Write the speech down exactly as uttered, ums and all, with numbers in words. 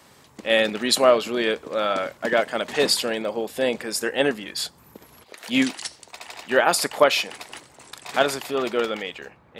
And the reason why I was really, uh, I got kind of pissed during the whole thing, because they're interviews. You, you're asked a question. How does it feel to go to the major?